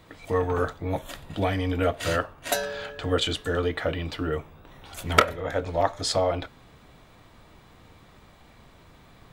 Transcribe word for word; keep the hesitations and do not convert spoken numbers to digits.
where we're lining it up there to where it's just barely cutting through. And then we're going to go ahead and lock the saw into